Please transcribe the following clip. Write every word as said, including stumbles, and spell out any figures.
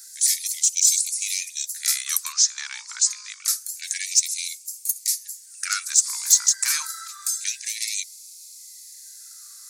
Otras cosas decir que yo considero imprescindible. ¿La queremos hacer? Grandes promesas. Creo que un programa